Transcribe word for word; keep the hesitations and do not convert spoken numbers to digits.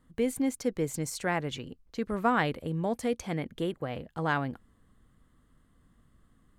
business-to-business strategy to provide a multi-tenant gateway allowing